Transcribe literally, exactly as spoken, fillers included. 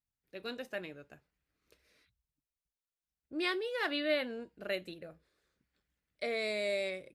Te cuento esta anécdota. Mi amiga vive en Retiro. Eh,